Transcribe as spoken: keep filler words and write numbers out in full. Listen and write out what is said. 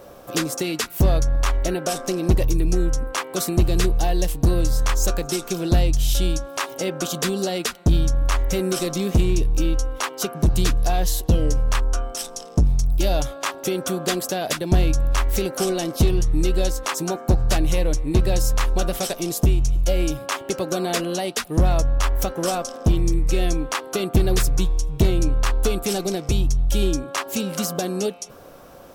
In the stage, fuck. And about thing a nigga in the mood. Cause a nigga knew how life goes. Suck a dick, give it like shit. Hey bitch, you do like it. Hey nigga, do you hear it? Check booty ass, er. Yeah, twenty-two gangster at the mic. Feel cool and chill, niggas. Smoke coke and heroin, niggas. Motherfucker in street, ayy. People gonna like rap. Fuck rap in game. twenty-two now it's big gang. twenty-two now gonna be king. Feel this but not